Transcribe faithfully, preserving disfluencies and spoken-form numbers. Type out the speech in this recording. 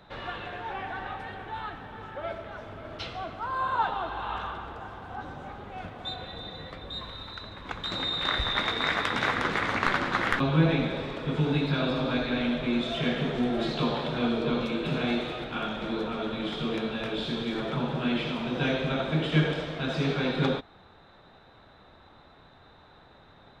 Already, the full details of that game, please check wolves dot co dot U K and we'll have a news story on there as soon as you have confirmation on the date for that fixture. That's the F A Cup.